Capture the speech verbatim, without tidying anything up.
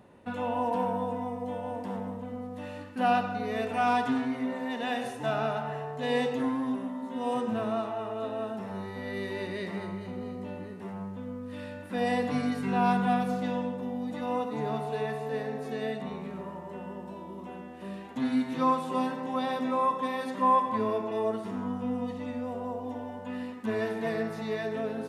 La tierra llena está de tus bondades. Feliz la nación cuyo Dios es el Señor. Dichoso el pueblo que escogió por suyo. Desde el cielo el